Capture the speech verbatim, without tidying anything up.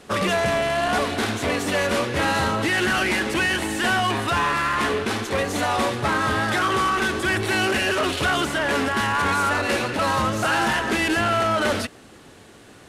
Girl, twist settle down. You know you twist so fine, twist so fine. Come on and twist a little closer now. Twist a little closer. Let me know that you